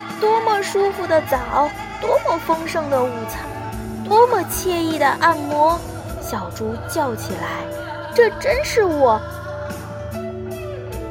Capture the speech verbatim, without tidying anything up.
多么舒服的澡，多么丰盛的午餐，多么惬意的按摩！小猪叫起来，这真是我